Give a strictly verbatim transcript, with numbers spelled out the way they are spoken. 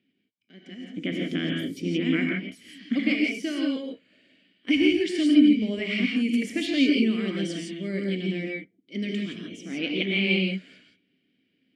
It does. I guess it does. It's unique yeah. market. Okay, so I think there's so many people that have these, especially, you know, our listeners who are, you know, they're in their twenties, right? Yeah. And they